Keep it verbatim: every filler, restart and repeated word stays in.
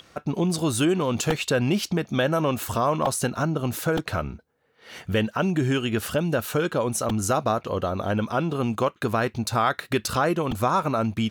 hatten unsere Söhne und Töchter nicht mit Männern und Frauen aus den anderen Völkern. Wenn Angehörige fremder Völker uns am Sabbat oder an einem anderen gottgeweihten Tag Getreide und Waren anbieten,